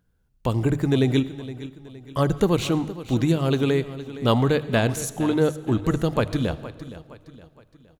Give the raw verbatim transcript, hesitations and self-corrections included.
പങ്കെടുക്കുന്നില്ലെങ്കിൽ അടുത്ത വർഷം പുതിയ ആളുകളെ നമ്മുടെ ഡാൻസ് സ്കൂളിന് ഉൾപ്പെടുത്താൻ പറ്റില്ല.